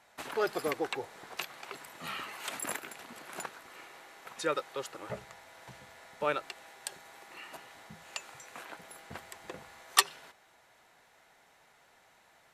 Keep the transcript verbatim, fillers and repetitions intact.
Laittakaa koko. Sieltä tosta noin. Paina.